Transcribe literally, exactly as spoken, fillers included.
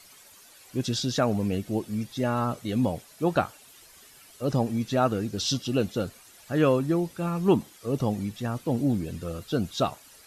尤其是像我们美国瑜伽联盟 Yoga 儿童瑜伽的一个师资认证，还有 Yoga Room 儿童瑜伽动物园的证照，